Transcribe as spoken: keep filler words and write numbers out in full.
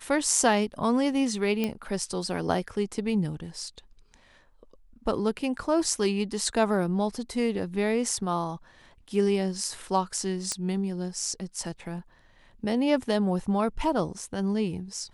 First sight, only these radiant crystals are likely to be noticed. But looking closely, you discover a multitude of very small gilias, phloxes, mimulus, et cetera, many of them with more petals than leaves.